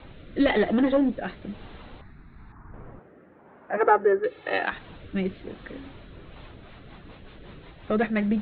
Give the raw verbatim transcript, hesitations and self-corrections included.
لا لا منى جوزت احسن. انا بعد احسن. ماشي اوكي. واضح انك